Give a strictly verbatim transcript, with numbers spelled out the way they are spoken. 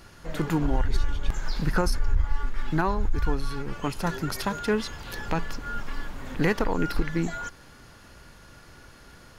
to do more research, because now it was uh, constructing structures, but later on it could be